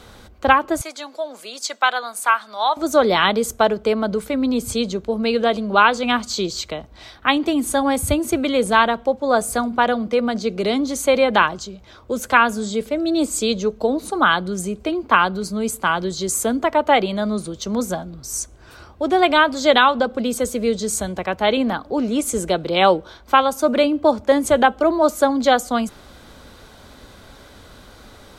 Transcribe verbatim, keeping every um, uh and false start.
Trata-se de um convite para lançar novos olhares para o tema do feminicídio por meio da linguagem artística. A intenção é sensibilizar a população para um tema de grande seriedade: os casos de feminicídio consumados e tentados no estado de Santa Catarina nos últimos anos. O delegado-geral da Polícia Civil de Santa Catarina, Ulisses Gabriel, fala sobre a importância da promoção de ações